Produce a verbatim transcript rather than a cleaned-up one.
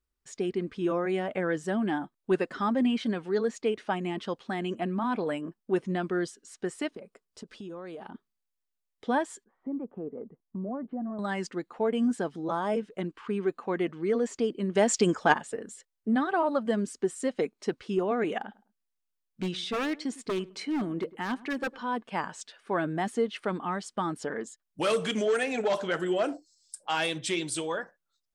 Estate in Peoria, Arizona, with a combination of real estate financial planning and modeling with numbers specific to Peoria. Plus, syndicated, more generalized recordings of live and pre-recorded real estate investing classes, not all of them specific to Peoria. Be sure to stay tuned after the podcast for a message from our sponsors. Well, good morning and welcome, everyone. I am James Orr.